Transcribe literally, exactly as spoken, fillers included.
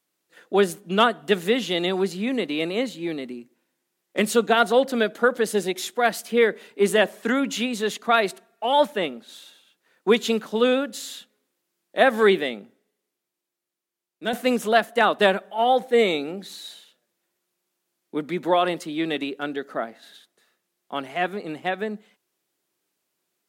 was not division, it was unity and is unity. And so God's ultimate purpose as expressed here is that through Jesus Christ, all things, which includes everything, nothing's left out, that all things would be brought into unity under Christ, on heaven, in heaven